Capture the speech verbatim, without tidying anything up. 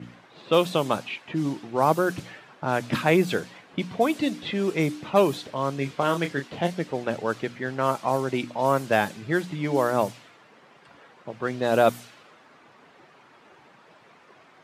so, so much to Robert uh, Kaiser. He pointed to a post on the FileMaker Technical Network if you're not already on that. And here's the U R L. I'll bring that up.